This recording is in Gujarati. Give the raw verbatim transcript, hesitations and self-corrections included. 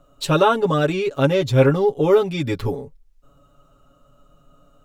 છલાંગ મારી અને ઝરણું ઓળંગી દીધું.